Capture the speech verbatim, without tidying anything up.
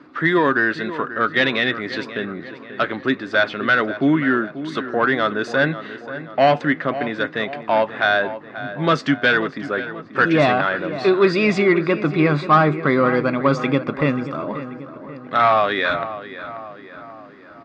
pre-orders and for or getting anything has just been a complete disaster. No matter who you're supporting on this end, all three companies I think all have had must do better with these like purchasing yeah, items. It was easier to get the P S five pre-order than it was to get the pins though. Oh yeah.